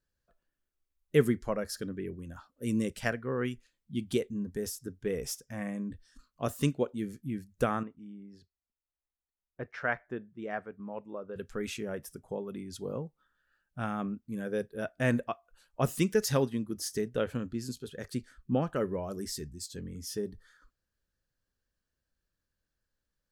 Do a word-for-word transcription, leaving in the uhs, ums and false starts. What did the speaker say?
every product's going to be a winner in their category. You're getting the best of the best. And I think what you've you've done is attracted the avid modeler that appreciates the quality as well. Um, you know, that, uh, and I, I think that's held you in good stead though, from a business perspective. Actually, Mike O'Reilly said this to me. He said,